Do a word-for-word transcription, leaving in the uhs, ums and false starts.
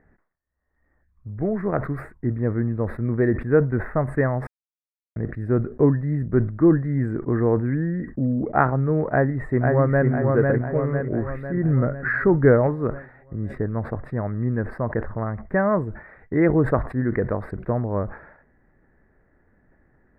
Bonjour à tous et bienvenue dans ce nouvel épisode de Fin de séance. Un épisode oldies but goldies aujourd'hui où Arnaud, Alice et Alice moi-même nous attaquons au film Showgirls, initialement sorti en dix-neuf cent quatre-vingt-quinze et ressorti le quatorze septembre